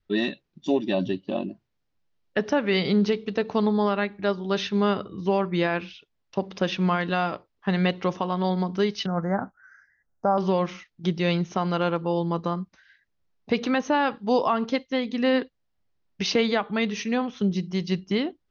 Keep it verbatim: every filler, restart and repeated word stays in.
ve zor gelecek yani. E tabii İncek bir de konum olarak biraz ulaşımı zor bir yer. Toplu taşımayla hani metro falan olmadığı için oraya daha zor gidiyor insanlar araba olmadan. Peki mesela bu anketle ilgili bir şey yapmayı düşünüyor musun ciddi ciddi?